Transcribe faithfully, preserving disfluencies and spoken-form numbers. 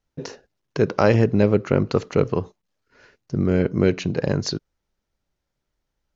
that I had never dreamt of travel, the mer- merchant answered.